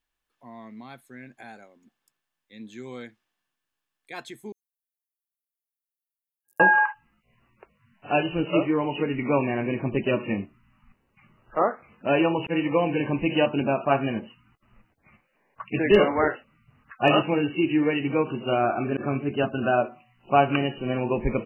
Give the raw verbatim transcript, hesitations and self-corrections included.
on my friend Adam. Enjoy. Got you, fool. I just want to see if you're almost ready to go, man. I'm going to come pick you up soon. Huh? Uh, you almost ready to go? I'm going to come pick you up in about five minutes. It's Bill. Where? I huh? just wanted to see if you were ready to go, because uh, I'm going to come pick you up in about five minutes, and then we'll go pick up